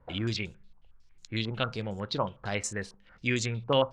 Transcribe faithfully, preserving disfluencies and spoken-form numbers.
友人。友人関係ももちろん大切です。友人と